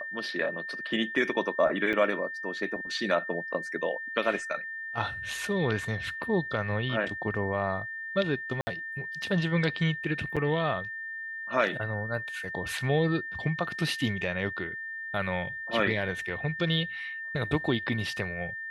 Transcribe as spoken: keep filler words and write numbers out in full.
もし、あの、ちょっと気に入ってるとことかいろいろあれば、ちょっと教えてほしいなと思ったんですけど、いかがですかね。あ、そうですね。福岡のいいはい。ところは、まず、えっと、まあ、もう一番自分が気に入ってるところは、はい。あの、なんていうんですか、こう、スモール、コンパクトシティみたいなよく、あの、表はい。現あるんですけど、本当になんかどこ行くにしても、